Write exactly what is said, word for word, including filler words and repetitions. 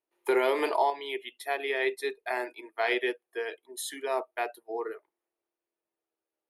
The Roman army retaliated and invaded the Insula Patavorum.